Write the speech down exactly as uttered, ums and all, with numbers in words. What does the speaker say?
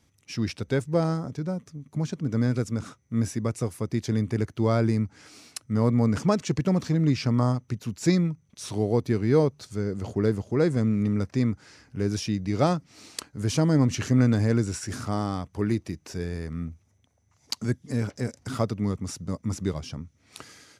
שהוא השתתף בה, את יודעת, כמו שאת מדמיינת לעצמך, מסיבה צרפתית של אינטלקטואלים, מאוד מאוד נחמד, כשפתאום מתחילים להישמע פיצוצים, צרורות יריות ו- וכו' וכו', והם נמלטים לאיזושהי דירה, ושם הם ממשיכים לנהל איזו שיחה פוליטית, ואחת הדמויות מסביר, מסבירה שם.